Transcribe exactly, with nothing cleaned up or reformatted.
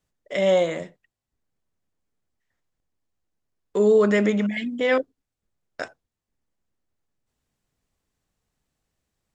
É, o The Big Bang eu,